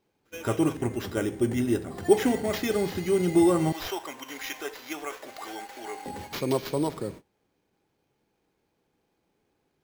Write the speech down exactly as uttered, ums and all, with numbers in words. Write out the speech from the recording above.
которых пропускали по билетам. В общем, атмосфера на стадионе была на высоком, будем считать, еврокубковом уровне. Сама обстановка